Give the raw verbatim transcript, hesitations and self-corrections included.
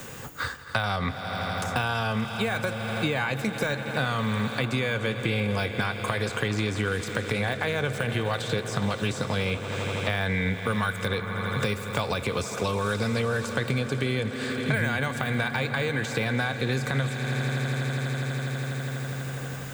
Um, um, yeah, that, yeah, I think that um, idea of it being like not quite as crazy as you were expecting. I, I had a friend who watched it somewhat recently and remarked that it they felt like it was slower than they were expecting it to be. And I don't know, I don't find that, I, I understand that. It is kind of